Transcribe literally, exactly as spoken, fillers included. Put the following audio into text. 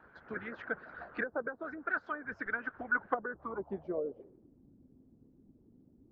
turística. Queria saber as suas impressões desse grande público para a abertura aqui de hoje.